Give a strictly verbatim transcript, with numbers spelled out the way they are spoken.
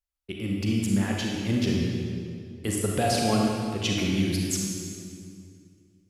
The Indeed's matching engine is the best one that you can use. It's